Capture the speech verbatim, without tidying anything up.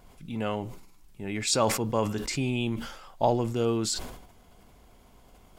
you know, you know, yourself above the team, all of those